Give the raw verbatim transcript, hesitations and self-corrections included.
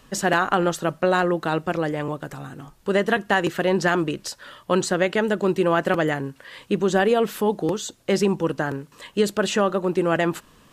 serà el nostre pla local per la llengua catalana. Poder tractar diferents àmbits on saber que hem de continuar treballant i posar-hi el focus és important i és per això que continuarem